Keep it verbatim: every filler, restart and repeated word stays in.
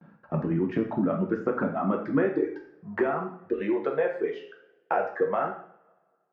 הבריאות של כולנו בסכנה מתמדת, גם בריאות הנפש. עד כמה?